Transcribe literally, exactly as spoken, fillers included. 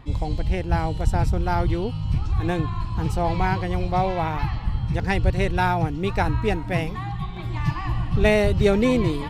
ของประเทศลาวประชาชนลาวอยู่อันหนึ่งอันสองมาก็ยังเบาว่าอยากให้ประเทศลาวมีการเปลี่ยนแปลงและเดี๋ยวนี้นี่